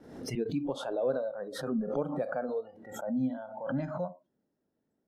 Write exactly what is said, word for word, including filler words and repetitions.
estereotipos a la hora de realizar un deporte, a cargo de Estefanía Cornejo.